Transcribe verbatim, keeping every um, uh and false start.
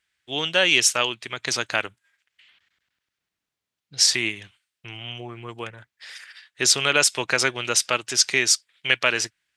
Segunda y esta última que sacaron. Sí, muy, muy buena. Es una de las pocas segundas partes que es, me parece